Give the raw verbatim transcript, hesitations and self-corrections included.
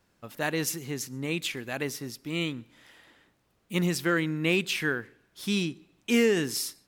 If that is his nature, that is his being. In his very nature, he is